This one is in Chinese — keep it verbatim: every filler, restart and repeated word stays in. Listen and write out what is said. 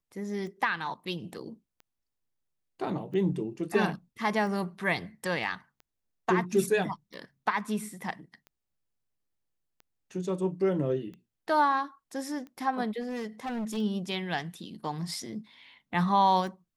就是大脑病毒。大脑病毒就这样？嗯，它叫做 brain， 对啊，巴基斯坦的，巴基斯坦的，就叫做 brain 而已。对啊，就是他们就是他们经营一间软体公司，然后